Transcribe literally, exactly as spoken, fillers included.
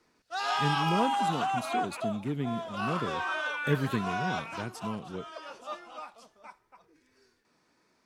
And love does not consist in giving another everything they want. That's not what